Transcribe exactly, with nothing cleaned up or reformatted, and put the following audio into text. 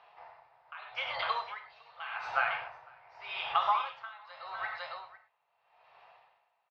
I didn't overeat last night. See, a lot of times I overeat. I overeat.